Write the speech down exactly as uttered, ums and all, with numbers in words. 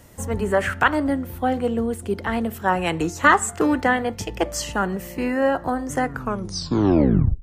Mit dieser spannenden Folge losgeht, eine Frage an dich. Hast du deine Tickets schon für unser Konzert?